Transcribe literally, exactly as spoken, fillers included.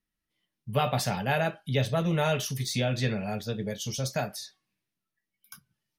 Va passar a l'àrab i es va donar als oficials generals de diversos estats.